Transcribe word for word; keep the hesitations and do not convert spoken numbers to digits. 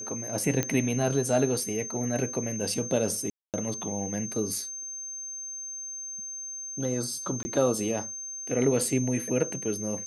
recome- así recriminarles algo sería como una recomendación para darnos como momentos medios complicados y ya. Pero algo así muy fuerte, pues no.